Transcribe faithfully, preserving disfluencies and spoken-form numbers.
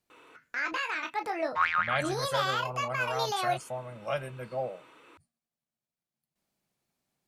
അതാ നടക്കത്തുള്ളൂ. Imagine if everyone went around transforming lead into gold.